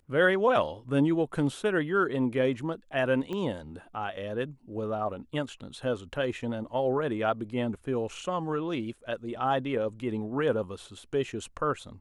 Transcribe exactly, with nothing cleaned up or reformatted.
Very well, then you will consider your engagement at an end, I added, without an instant's hesitation, and already I began to feel some relief at the idea of getting rid of a suspicious person.